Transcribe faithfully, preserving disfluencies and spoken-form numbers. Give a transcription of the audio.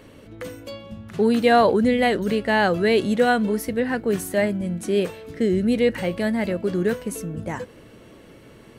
오히려 오늘날 우리가 왜 이러한 모습을 하고 있어야 했는지 그 의미를 발견하려고 노력했습니다.